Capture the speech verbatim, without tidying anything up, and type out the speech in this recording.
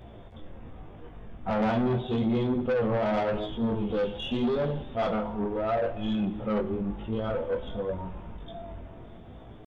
Al año siguiente va al sur de Chile para jugar en Provincial Osorno.